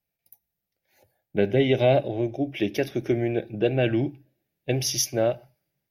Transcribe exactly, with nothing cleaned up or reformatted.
La daïra regroupe les quatre communes d'Amalou, M'Cisna,